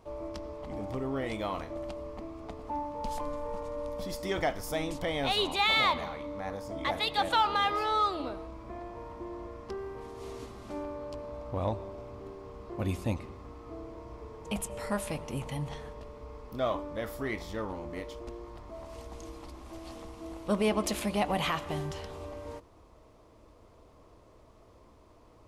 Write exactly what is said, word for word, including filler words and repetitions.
You can put a ring on it. She still got the same pants Hey, on. Dad! Come on now, Madison. You I think I found my room! Well, what do you think? It's perfect, Ethan. No, that fridge is your room, bitch. We'll be able to forget what happened.